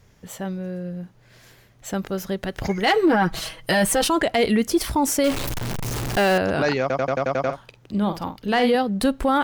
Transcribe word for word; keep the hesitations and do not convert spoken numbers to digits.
ça me, ça me poserait pas de problème. Euh, sachant que le titre français... Euh... L'ailleurs. Non, attends. L'ailleurs, deux points,